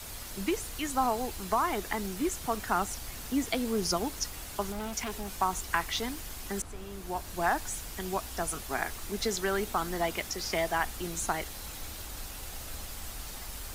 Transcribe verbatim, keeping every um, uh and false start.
This is the whole vibe, and this podcast is a result of me taking fast action and seeing what works and what doesn't work, which is really fun that I get to share that insight